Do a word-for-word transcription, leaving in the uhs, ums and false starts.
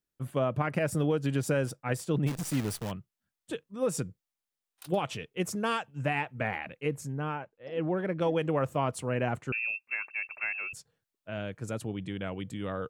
uh, Podcast in the Woods who just says, I still need to see this one. Just, listen, watch it. It's not that bad. It's not. And we're going to go into our thoughts right after, because uh, that's what we do now. We do our